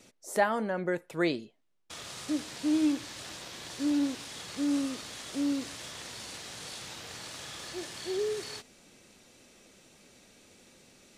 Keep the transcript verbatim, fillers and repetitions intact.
Sound number three.